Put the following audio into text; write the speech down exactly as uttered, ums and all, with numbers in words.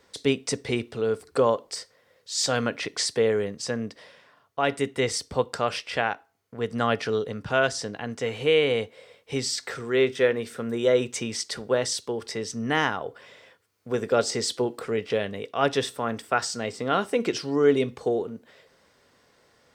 speak to people who've got so much experience. And I did this podcast chat with Nigel in person, and to hear his career journey from the eighties to where sport is now with regards to his sport career journey, I just find fascinating. I think it's really important